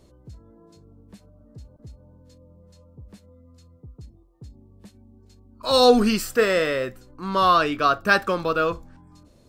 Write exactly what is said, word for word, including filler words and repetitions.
Oh, he stayed. My god, that combo though.